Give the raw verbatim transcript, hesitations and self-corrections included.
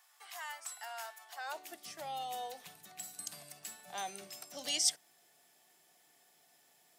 has a Paw Patrol um, police